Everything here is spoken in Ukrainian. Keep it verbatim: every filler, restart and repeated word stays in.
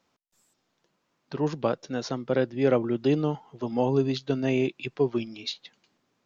Дружба – це насамперед віра в людину, вимогливість до неї і повинність.